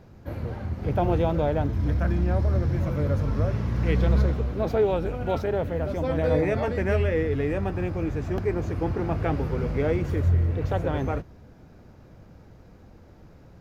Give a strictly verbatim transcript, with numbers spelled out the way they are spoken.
estamos llevando adelante. ¿Está alineado con lo que piensa Federación Rural? Eh, yo no soy, no soy vocero de Federación. La, la, idea es mantener, la idea es mantener en colonización, que no se compre más campos, por lo que hay se, se Exactamente. Se